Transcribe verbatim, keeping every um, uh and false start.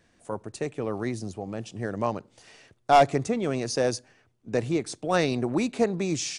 for particular reasons we'll mention here in a moment. Uh, continuing, it says that he explained, we can be sh